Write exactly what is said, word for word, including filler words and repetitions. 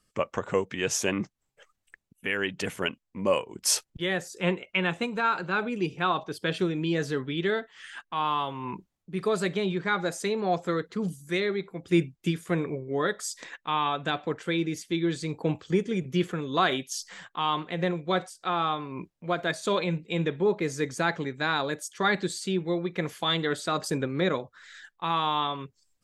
but Procopius in very different modes. Yes, and and I think that that really helped, especially me as a reader, um, because again, you have the same author, two very complete different works uh, that portray these figures in completely different lights. Um, and then what um, what I saw in in the book is exactly that. Let's try to see where we can find ourselves in the middle. Um,